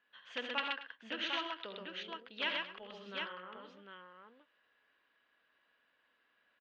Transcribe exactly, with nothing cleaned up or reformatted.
jsem pak došla k tomu, jak poznám,